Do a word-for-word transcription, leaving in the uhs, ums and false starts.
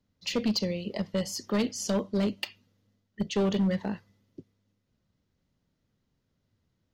tributary of the Great Salt Lake, the Jordan River.